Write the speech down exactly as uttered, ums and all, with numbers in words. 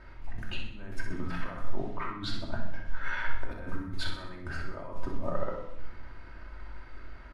accumulated with fractal cruise night that had roots running throughout the borough.